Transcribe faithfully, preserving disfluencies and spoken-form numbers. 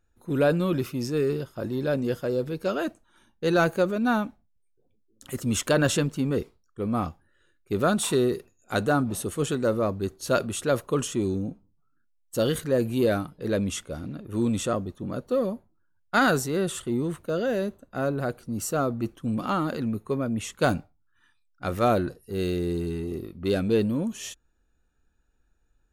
כולנו לפי זה חלילה נהיה חייב וכרת, אלא הכוונה את משכן השם טימא. כלומר, כיוון שאדם בסופו של דבר בצ... בשלב כלשהו צריך להגיע אל המשכן והוא נשאר בטומאתו, אז יש חיוב כרת על הכניסה בטומאה אל מקום המשכן. אבל אה, בימינו